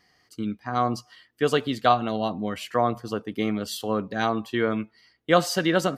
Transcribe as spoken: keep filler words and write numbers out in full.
pounds. Feels like he's gotten a lot more strong. Feels like the game has slowed down to him. He also said he doesn't